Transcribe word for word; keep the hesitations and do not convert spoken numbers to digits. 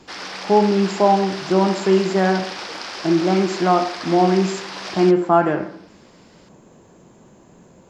Ho Minfong, John Fraser and Lancelot Maurice Pennefather.